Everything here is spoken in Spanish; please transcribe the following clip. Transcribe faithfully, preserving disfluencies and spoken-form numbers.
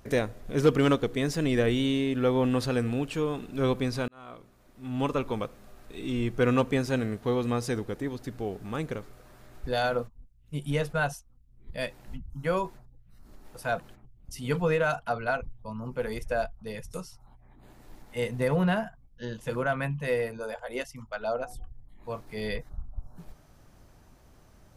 Es lo primero que piensan y de ahí luego no salen mucho, luego piensan a Mortal Kombat, y, pero no piensan en juegos más educativos tipo Minecraft. Claro. Y, y es más, eh, yo, o sea, si yo pudiera hablar con un periodista de estos, eh, de una, eh, seguramente lo dejaría sin palabras, porque